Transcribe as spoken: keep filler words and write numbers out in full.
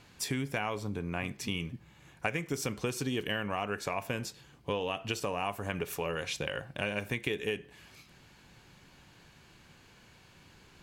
two thousand nineteen. I think the simplicity of Aaron Roderick's offense will allow, just allow for him to flourish there. I, I think it, it